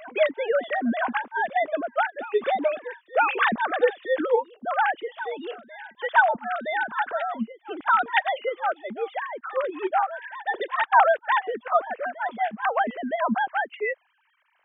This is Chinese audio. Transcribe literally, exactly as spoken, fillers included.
便自由选择他自己怎么做的一件事，让我看到他的思路都要去适应。就像我朋友那样，他可能于青少他在学校成绩是还可以的，但是他到了大学之后，他就发现他完全没有办法去